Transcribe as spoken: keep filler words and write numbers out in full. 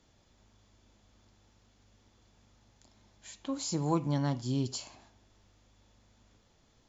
что сегодня надеть